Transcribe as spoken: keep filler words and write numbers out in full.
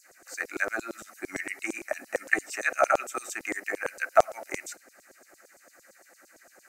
say, levels of humidity and temperature are also situated at the top of its